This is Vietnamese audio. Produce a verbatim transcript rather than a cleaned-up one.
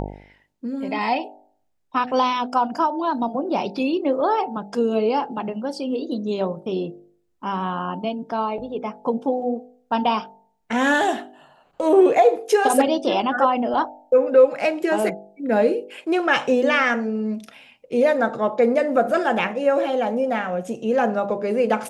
Thì Ừ. đấy, hoặc là còn không á, mà muốn giải trí nữa ấy, mà cười á, mà đừng có suy nghĩ gì nhiều thì à, nên coi cái gì ta, Kung Fu Panda À, ừ em chưa cho mấy đứa xem. trẻ nó coi nữa. Đúng đúng, em chưa xem Ừ, phim đấy. Nhưng mà ý là ý là nó có cái nhân vật rất là đáng yêu hay là như nào hả chị? Ý là nó có cái gì đặc